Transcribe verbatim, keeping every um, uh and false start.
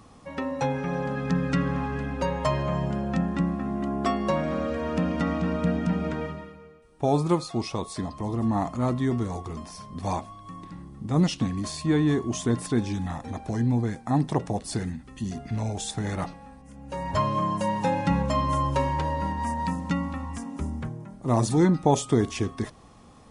Pozdrav slušalcima programa Radio Beograd dva. Današnja emisija je usredsređena na pojmove antropocen i noosfera. Razvojem postojeće tehnologije